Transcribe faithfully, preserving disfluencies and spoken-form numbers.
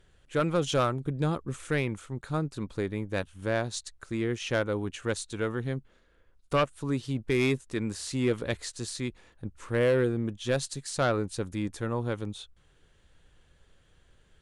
Jean Valjean could not refrain from contemplating that vast, clear shadow which rested over him. Thoughtfully he bathed in the sea of ecstasy and prayer in the majestic silence of the eternal heavens.